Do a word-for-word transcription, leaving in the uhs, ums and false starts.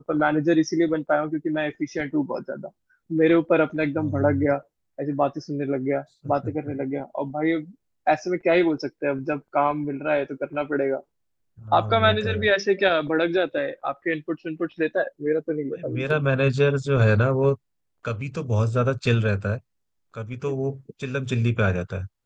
पर मैनेजर इसीलिए बन पाया हूँ क्योंकि मैं एफिशिएंट हूँ बहुत ज्यादा। मेरे ऊपर अपना एकदम भड़क गया, ऐसी बातें सुनने लग गया, बातें करने लग गया। और भाई अब ऐसे में क्या ही बोल सकते हैं, अब जब काम मिल रहा है तो करना पड़ेगा। हाँ आपका वो तो मैनेजर भी है। ऐसे क्या भड़क जाता है, आपके इनपुट्स इनपुट्स लेता है? मेरा तो नहीं लेता मेरा बिल्कुल। मैनेजर जो है ना वो कभी तो बहुत ज्यादा चिल रहता है, कभी तो वो चिल्लम चिल्ली पे आ जाता है।